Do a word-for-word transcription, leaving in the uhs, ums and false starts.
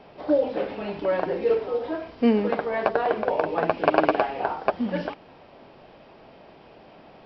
porter twenty-four hours a day. You're a porter mm. twenty-four hours a day, what a waste of money they are. Mm. Just